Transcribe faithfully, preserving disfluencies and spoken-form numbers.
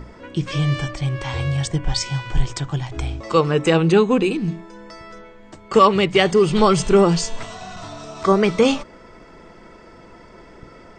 y ciento treinta años de pasión por el chocolate. Cómete a un yogurín. Cómete a tus monstruos. Cómete